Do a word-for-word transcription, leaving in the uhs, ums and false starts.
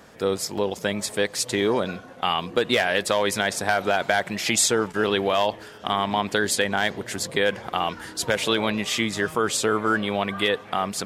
those little things fixed too. And um, but yeah, it's always nice to have that back. And she served really well um, on Thursday night, which was good, um, especially when she's your first server and you want to get um, some